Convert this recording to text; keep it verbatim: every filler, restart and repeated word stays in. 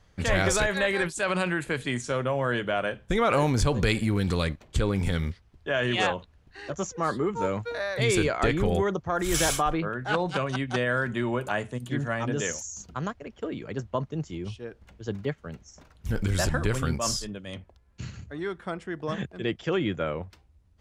Okay, because I have negative seven hundred fifty, so don't worry about it. Thing about Ohm is he'll bait you into like killing him. Yeah, he yeah. will. That's a smart move, though. Hey, are you hole. where the party is at, Bobby? Virgil, don't you dare do what I think you're trying I'm to just, do. I'm not gonna kill you. I just bumped into you. Shit. There's a difference. There's that a hurt difference. When you bumped into me. Are you a country blunt? Did it kill you though?